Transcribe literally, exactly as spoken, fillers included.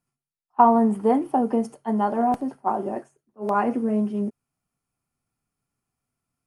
Collins then focused another of his projects, the wide-ranging